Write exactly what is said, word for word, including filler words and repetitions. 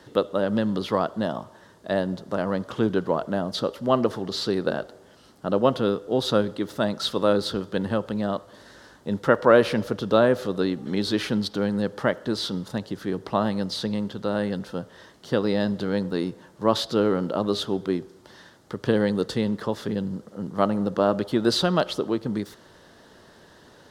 but they are members right now, and they are included right now. And so it's wonderful to see that. And I want to also give thanks for those who have been helping out in preparation for today, for the musicians doing their practice, and thank you for your playing and singing today, and for Kellyanne doing the roster, and others who will be preparing the tea and coffee and, and running the barbecue. There's so much that we can be